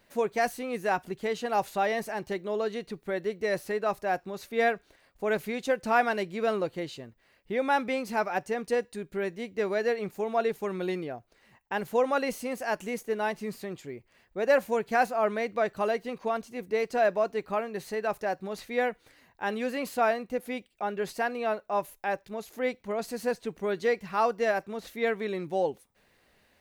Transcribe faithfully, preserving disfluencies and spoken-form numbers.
Forecasting is the application of science and technology to predict the state of the atmosphere for a future time and a given location. Human beings have attempted to predict the weather informally for millennia, and formally since at least the nineteenth century. Weather forecasts are made by collecting quantitative data about the current state of the atmosphere and using scientific understanding of atmospheric processes to project how the atmosphere will evolve.